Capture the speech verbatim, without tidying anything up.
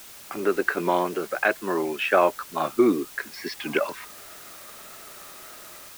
under the command of Admiral Jacques Mahu, consisted of